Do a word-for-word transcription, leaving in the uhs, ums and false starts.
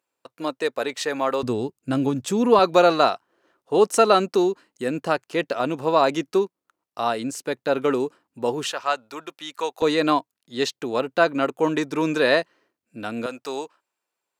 ಮತ್ಮತ್ತೆ ಪರೀಕ್ಷೆ ಮಾಡೋದು ನಂಗೊಂಚೂರೂ ಆಗ್ಬರಲ್ಲ. ಹೋದ್ಸಲ ಅಂತೂ ಎಂಥ ಕೆಟ್ಟ್ ಅನುಭವ ಆಗಿತ್ತು. ಆ ಇನ್ಸ್ಪೆಕ್ಟರ್ಗಳು ಬಹುಶಃ ದುಡ್ಡ್ ಪೀಕೋಕೋ ಏನೋ ಎಷ್ಟ್ ಒರ್ಟಾಗ್ ನಡ್ಕೊಂಡಿದ್ರೂಂದ್ರೆ ನಂಗಂತೂ